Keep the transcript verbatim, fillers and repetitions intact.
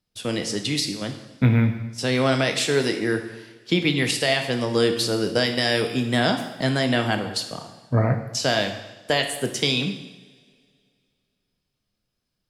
when it's a juicy one. Mm-hmm. So you want to make sure that you're keeping your staff in the loop so that they know enough and they know how to respond. Right. So that's the team.